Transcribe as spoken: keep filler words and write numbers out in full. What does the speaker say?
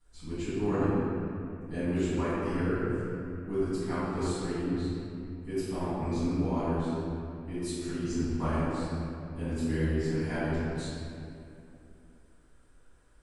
Switch it morning, and which white the earth, with its countless streams, its fountains and waters, its trees and plants, and its various inhabitants.